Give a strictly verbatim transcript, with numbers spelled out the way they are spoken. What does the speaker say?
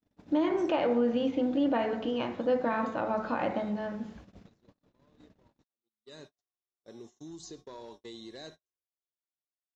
Men get woozy simply by looking at photographs of our court attendants. و نفوس با غیرت